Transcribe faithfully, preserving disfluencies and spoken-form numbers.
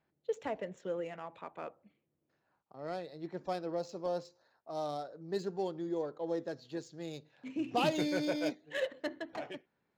Just type in Swilly and I'll pop up. All right, and you can find the rest of us uh, miserable in New York. Oh, wait, that's just me. Bye! Bye.